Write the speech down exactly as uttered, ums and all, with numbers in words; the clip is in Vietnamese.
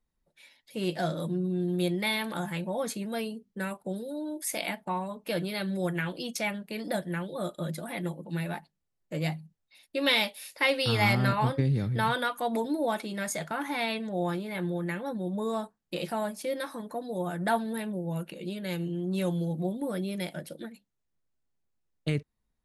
Thì ở miền Nam, ở thành phố Hồ Chí Minh nó cũng sẽ có kiểu như là mùa nóng y chang cái đợt nóng ở ở chỗ Hà Nội của mày vậy, kiểu vậy. Nhưng mà thay vì là À, nó ok, hiểu hiểu. nó nó có bốn mùa thì nó sẽ có hai mùa như là mùa nắng và mùa mưa vậy thôi, chứ nó không có mùa đông hay mùa kiểu như là nhiều mùa bốn mùa như này ở chỗ này. Ê,